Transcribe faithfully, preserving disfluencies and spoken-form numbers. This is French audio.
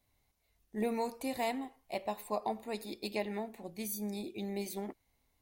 Le mot terem est parfois employé également pour désigner une maison.